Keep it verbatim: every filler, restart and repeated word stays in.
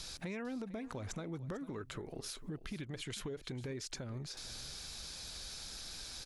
hanging around the bank last night with burglar tools, repeated Mister Swift in dazed tones.